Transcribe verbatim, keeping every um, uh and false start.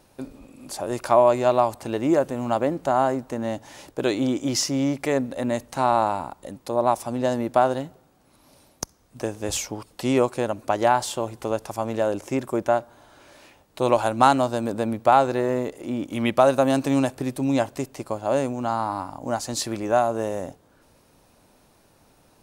se ha dedicado ahí a la hostelería, tiene una venta y tiene, pero y, y sí que en, en esta, en toda la familia de mi padre, desde sus tíos que eran payasos y toda esta familia del circo y tal, todos los hermanos de, de mi padre y, y mi padre también han tenido un espíritu muy artístico, ¿sabes? Una, una sensibilidad de